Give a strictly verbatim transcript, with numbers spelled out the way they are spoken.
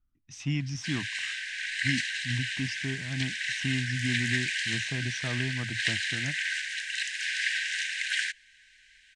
Seyircisi yok. Bir ligde işte hani seyirci geliri vesaire sağlayamadıktan sonra